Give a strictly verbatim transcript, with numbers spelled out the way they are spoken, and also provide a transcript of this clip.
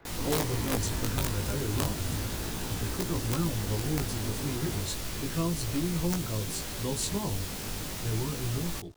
All the lords of the realm are very wrong. They could not realm the lords of the three rivers, because, being home gods, though small, they were immortal.